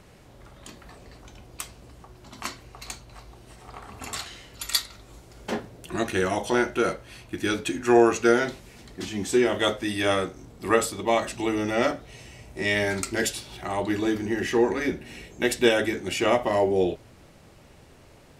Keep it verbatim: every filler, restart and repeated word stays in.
Okay, all clamped up. Get the other two drawers done. As you can see, I've got the uh, the rest of the box gluing up, and next I'll be leaving here shortly. And next day I get in the shop, I will